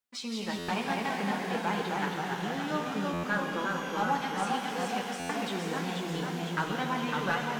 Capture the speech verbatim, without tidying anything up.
趣味が耐えられなくなってバイトがニューヨークに向かうと、まもなくせんきゅうひゃくさんじゅうよねんに油が出るわ。